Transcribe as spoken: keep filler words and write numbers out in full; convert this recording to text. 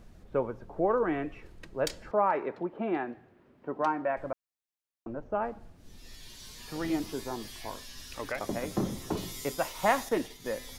So if it's a quarter inch, let's try, if we can, to grind back about on this side, three inches on the part. Okay. Okay. It's a half inch thick.